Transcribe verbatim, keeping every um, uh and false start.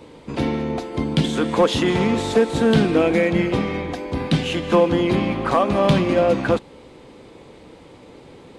少し切なげに瞳輝かす